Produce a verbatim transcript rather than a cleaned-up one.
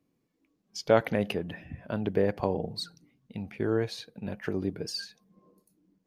Stark naked, under bare poles, in puris naturalibus.